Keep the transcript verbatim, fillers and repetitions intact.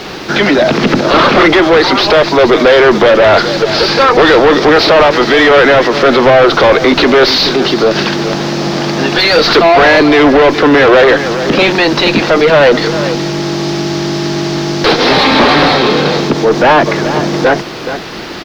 Give me that. I'm going to give away some stuff a little bit later, but uh, we're going we're, we're to start off a video right now for friends of ours called Incubus. Incubus. And the video is it's called... It's a brand new world premiere right here. Cavemen Take It From Behind. We're back. back.